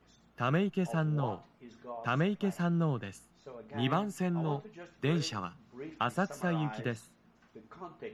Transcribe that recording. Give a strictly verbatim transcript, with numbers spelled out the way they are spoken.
ため池山王、ため池山王です。にばん線の電車は浅草行きです。